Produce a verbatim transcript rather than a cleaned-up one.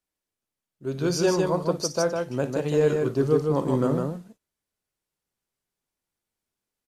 Le deuxième grand obstacle matériel au développement humain